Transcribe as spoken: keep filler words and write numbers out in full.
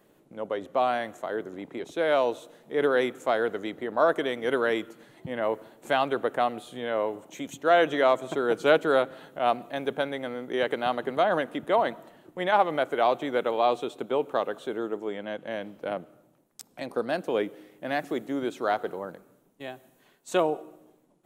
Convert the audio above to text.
Nobody's buying, fire the V P of sales, iterate, fire the V P of marketing, iterate, you know, founder becomes, you know, chief strategy officer, et cetera, um, and depending on the economic environment, keep going. We now have a methodology that allows us to build products iteratively and, and um, incrementally and actually do this rapid learning. Yeah. So